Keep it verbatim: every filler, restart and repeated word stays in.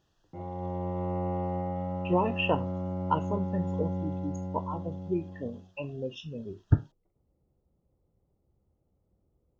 Drive shafts are sometimes also used for other vehicles and machinery.